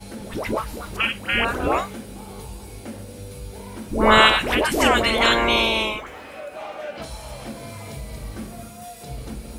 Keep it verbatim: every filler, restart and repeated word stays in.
Ma quanti sono degli anni?